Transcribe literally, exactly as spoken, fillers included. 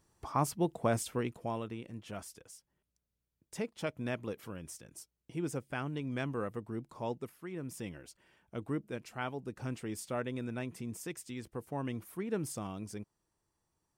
Possible quest for equality and justice. Take Chuck Neblett, for instance. He was a founding member of a group called the Freedom Singers, a group that traveled the country starting in the nineteen sixties performing freedom songs and